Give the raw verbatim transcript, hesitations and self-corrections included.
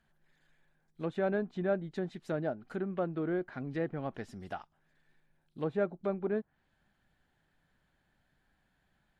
러시아는 지난 이천십사 년 크림반도를 강제 병합했습니다. 러시아 국방부는